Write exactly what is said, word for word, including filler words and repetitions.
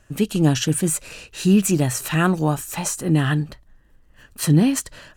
Wikingerschiffes hielt sie das Fernrohr fest in der Hand. Zunächst